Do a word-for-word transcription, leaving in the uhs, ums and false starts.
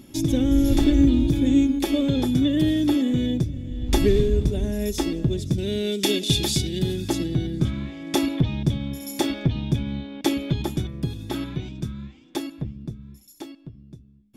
Stop and think for a minute. Realize it was malicious intent.